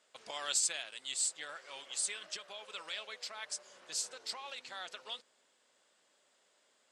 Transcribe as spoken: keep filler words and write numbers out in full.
Barra said, and you you're, oh, you see them jump over the railway tracks. This is the trolley cars that run